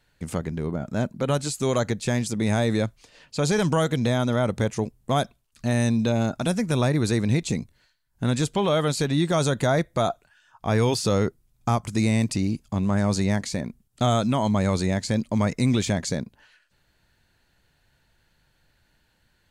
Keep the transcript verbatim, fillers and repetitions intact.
can fucking do about that. But I just thought I could change the behaviour. So I see them broken down. They're out of petrol, right? And uh, I don't think the lady was even hitching. And I just pulled over and said, are you guys okay? But I also upped the ante on my Aussie accent. Uh, not on my Aussie accent, on my English accent.